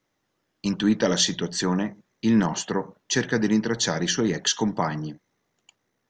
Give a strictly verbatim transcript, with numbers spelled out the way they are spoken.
Intuita la situazione, il nostro cerca di rintracciare i suoi ex compagni.